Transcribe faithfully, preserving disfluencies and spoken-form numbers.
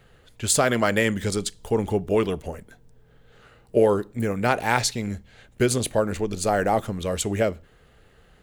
just signing my name because it's quote unquote boilerplate, or, you know, not asking business partners what the desired outcomes are. So we have